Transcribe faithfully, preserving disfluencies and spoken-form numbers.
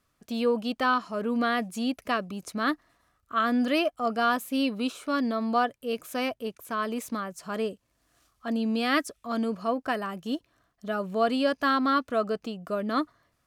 प्रतियोगिताहरूमा जितका बिचमा, आन्द्रे अगासी विश्व नम्बर एक सय एकचालिसमा झरे अनि म्याच अनुभवका लागि र वरियतामा प्रगति गर्न